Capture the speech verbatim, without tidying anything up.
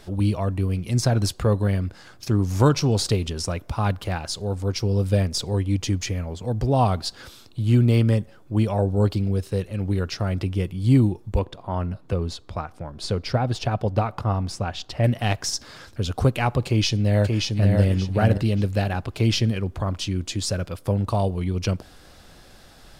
we are doing inside of this program through virtual stages like podcasts or virtual events or YouTube channels or blogs. You name it, we are working with it, and we are trying to get you booked on those platforms. So travis chappell dot com slash ten X. There's a quick application there, application and there, then right there. At the end of that application, it'll prompt you to set up a phone call where you'll jump